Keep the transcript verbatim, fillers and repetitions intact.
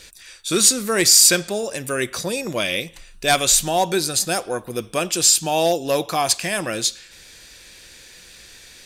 So this is a very simple and very clean way to have a small business network with a bunch of small, low-cost cameras